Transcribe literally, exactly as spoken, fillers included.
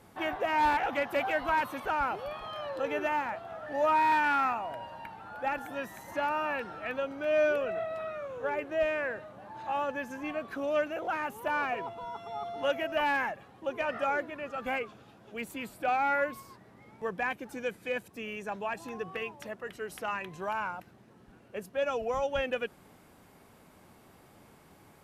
Look at that. Okay, take your glasses off. Look at that. Wow. That's the sun and the moon right there. Oh, this is even cooler than last time. Look at that. Look how dark it is. Okay, we see stars. We're back into the fifties. I'm watching the bank temperature sign drop. It's been a whirlwind of a